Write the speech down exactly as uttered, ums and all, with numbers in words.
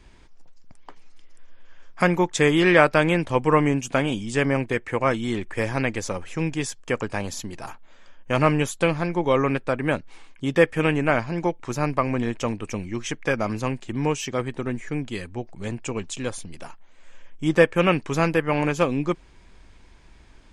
한국 제일 야당인 더불어민주당의 이재명 대표가 이일 괴한에게서 흉기 습격을 당했습니다. 연합뉴스 등 한국 언론에 따르면 이 대표는 이날 한국 부산 방문 일정 도중 육십 대 남성 김모 씨가 휘두른 흉기에 목 왼쪽을 찔렸습니다. 이 대표는 부산대병원에서 응급